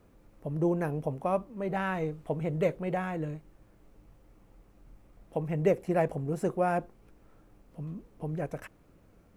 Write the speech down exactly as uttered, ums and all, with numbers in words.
ผมดูหนังผมก็ไม่ได้ผมเห็นเด็กไม่ได้เลยผมเห็นเด็กทีไรผมรู้สึกว่าผมผมอยากจะ